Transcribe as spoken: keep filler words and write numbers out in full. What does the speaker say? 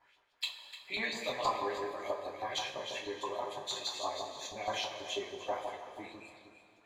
He is the moderator of the National Geographic Society's National Geographic Week.